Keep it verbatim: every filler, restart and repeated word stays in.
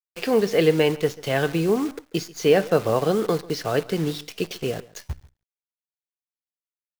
Die Entdeckung des Elementes Terbium ist sehr verworren und bis heute nicht geklärt.